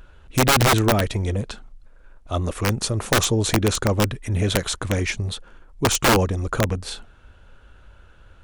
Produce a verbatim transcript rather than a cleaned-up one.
He did his writing in it, and the flints and fossils he discovered in his excavations were stored in the cupboards.